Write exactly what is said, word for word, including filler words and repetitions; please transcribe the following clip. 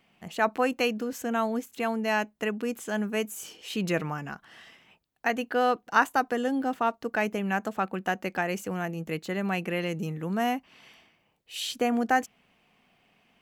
Și apoi te-ai dus în Austria, unde a trebuit să înveți și germana. Adică asta pe lângă faptul că ai terminat o facultate care este una dintre cele mai grele din lume și te-ai mutat.